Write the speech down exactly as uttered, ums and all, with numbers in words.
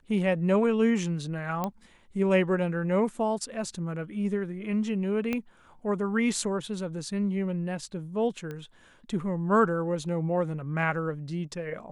He had no illusions now. He labored under no false estimate of either the ingenuity or the resources of this inhuman nest of vultures, to whom murder was no more than a matter of detail.